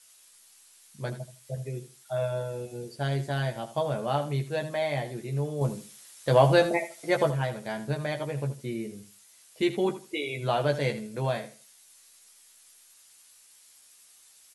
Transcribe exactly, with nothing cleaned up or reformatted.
มันมันอยู่เออใช่ใช่ครับเพราะเหมือนว่ามีเพื่อนแม่อยู่ที่นู่นแต่ว่าเพื่อนแม่ไม่ใช่คนไทยเหมือนกันเพื่อนแม่ก็เป็นคนจีนที่พูดจีนร้อยเปอร์เซ็นต์ด้วย